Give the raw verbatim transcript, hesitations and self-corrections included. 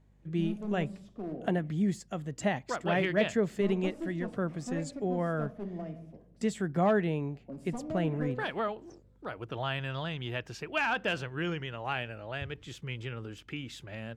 be like an abuse of the text, right? right? Well, retrofitting it for your purposes or disregarding its plain reading. Right, well, right, with the lion and the lamb, you had to say, well, it doesn't really mean a lion and a lamb. It just means, you know, there's peace, man.